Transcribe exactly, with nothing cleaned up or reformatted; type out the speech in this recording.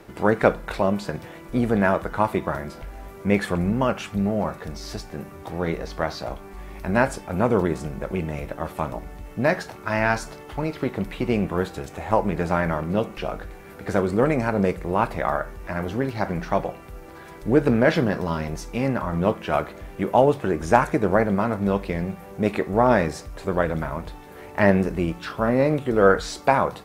break up clumps and even out the coffee grinds, makes for much more consistent, great espresso. And that's another reason that we made our funnel. Next, I asked twenty-three competing baristas to help me design our milk jug because I was learning how to make latte art and I was really having trouble. With the measurement lines in our milk jug, you always put exactly the right amount of milk in, make it rise to the right amount, and the triangular spout